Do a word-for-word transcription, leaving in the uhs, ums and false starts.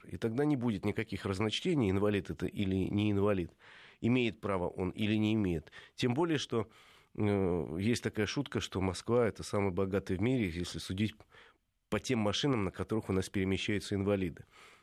И тогда не будет никаких разночтений, инвалид это или не инвалид, имеет право он или не имеет. Тем более, что э, есть такая шутка, что Москва это самый богатый в мире, если судить по тем машинам, на которых у нас перемещаются инвалиды.